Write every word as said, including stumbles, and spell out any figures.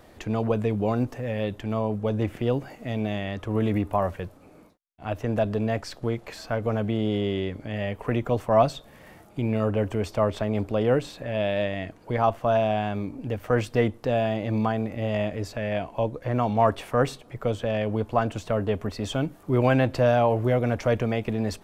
to know what they want, uh, to know what they feel, and uh, to really be part of it. I think that the next weeks are going to be uh, critical for us in order to start signing players. Uh, we have um, the first date uh, in mind uh, is uh, no, March first, because uh, we plan to start the preseason. We wanted, uh, or we are going to try to make it in